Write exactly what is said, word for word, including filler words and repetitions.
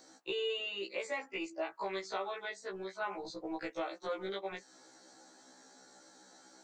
Y ese artista comenzó a volverse muy famoso, como que todo, todo el mundo comenzó